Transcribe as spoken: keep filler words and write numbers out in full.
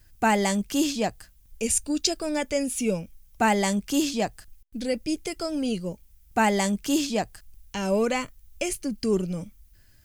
Palanquihyak. Escucha con atención. Palanquihyak. Repite conmigo. Palanquihyak. Ahora es tu turno.